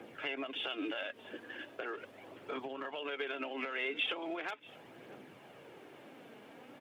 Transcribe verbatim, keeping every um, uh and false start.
payments, and uh, they're vulnerable maybe at an older age. So we have